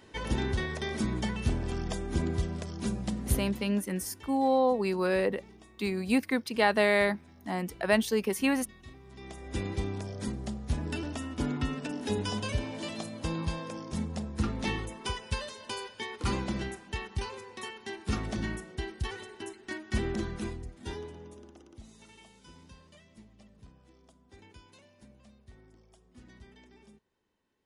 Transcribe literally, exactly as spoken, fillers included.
Same things in school. We would do youth group together, and eventually, because he was